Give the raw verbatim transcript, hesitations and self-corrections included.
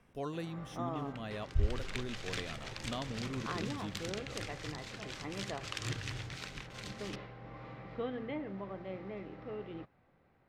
പൊള്ളയും ശൂന്യവുമായ ഓടക്കുഴൽ പോലെയാണ് നാം ഓരോരുത്തരും ജീവിക്കുന്നത്.